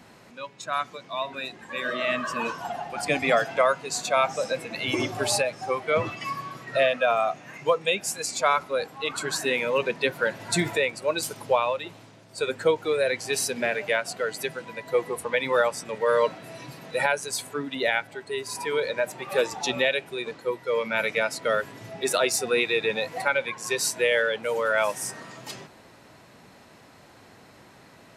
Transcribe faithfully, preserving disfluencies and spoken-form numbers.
milk chocolate all the way at the very end to what's going to be our darkest chocolate. That's an eighty percent cocoa. And uh, what makes this chocolate interesting and a little bit different, two things. One is the quality. So the cocoa that exists in Madagascar is different than the cocoa from anywhere else in the world. It has this fruity aftertaste to it, and that's because genetically the cocoa in Madagascar is isolated and it kind of exists there and nowhere else.